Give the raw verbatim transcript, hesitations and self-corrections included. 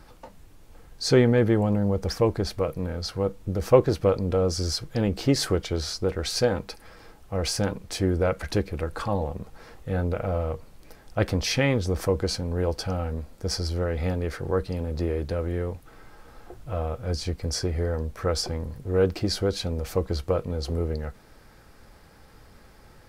So you may be wondering what the focus button is. What the focus button does is any key switches that are sent are sent to that particular column. And uh, I can change the focus in real time. This is very handy for working in a D A W. Uh, as you can see here, I'm pressing the red key switch and the focus button is moving.